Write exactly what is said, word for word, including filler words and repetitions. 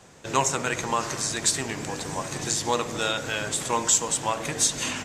The North American market is an extremely important market. This is one of the uh, strong source markets.